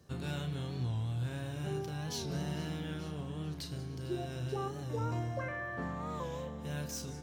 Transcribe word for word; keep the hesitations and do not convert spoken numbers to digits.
가면 뭐해 다시 내려올 텐데 약속